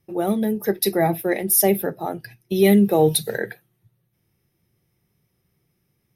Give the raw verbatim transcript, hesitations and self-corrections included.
well-known cryptographer and cypherpunk Ian Goldberg.